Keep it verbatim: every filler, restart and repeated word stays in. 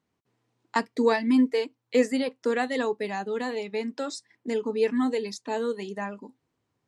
Actualmente es directora de la Operadora de Eventos del Gobierno del Estado de Hidalgo.